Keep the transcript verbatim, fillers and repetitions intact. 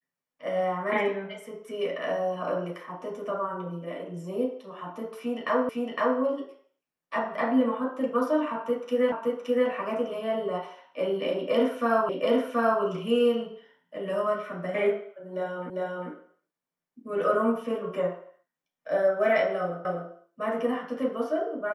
آه عملت ايه ايوه. يا ستي؟ آه هقولك، حطيت طبعا ال- الزيت، وحطيت فيه الاول قبل قبل ما احط البصل، حطيت كده حطيت كده الحاجات اللي هي ال- ال- القرفة والقرفة والهيل، اللي هو الحبهان ايوه. وال- والقرنفل وكده، آه ورق اللورا. بعد كده حطيت البصل، وبعد